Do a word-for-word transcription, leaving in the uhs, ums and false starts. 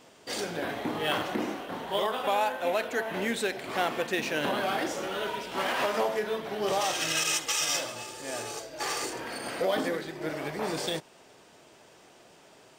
In there. Yeah. Dorkbot electric music competition. Oh, nice. Oh, okay, don't pull it off. And then, yeah. Oh, I see what you're doing the same.